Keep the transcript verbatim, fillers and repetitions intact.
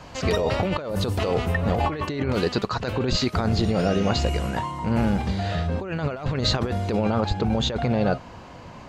ですけど、今回はちょっと、ね、遅れているのでちょっと堅苦しい感じにはなりましたけどね。うん、これなんかラフに喋ってもなんかちょっと申し訳ないな